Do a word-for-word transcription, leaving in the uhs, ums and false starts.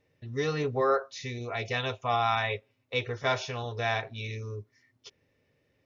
really work to identify a professional that you